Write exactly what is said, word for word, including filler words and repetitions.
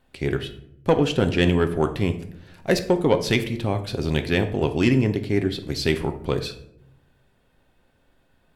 Indicators, published on January fourteenth, I spoke about safety talks as an example of leading indicators of a safe workplace.